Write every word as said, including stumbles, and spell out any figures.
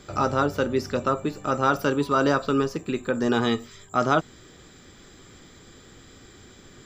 आधार service का, तो आपको इस आधार सर्विस वाले ऑप्शन में से क्लिक कर देना है। आधार